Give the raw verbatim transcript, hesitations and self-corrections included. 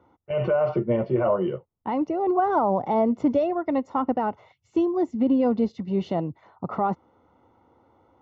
Fantastic, Nancy. How are you? I'm doing well. And today we're going to talk about seamless video distribution across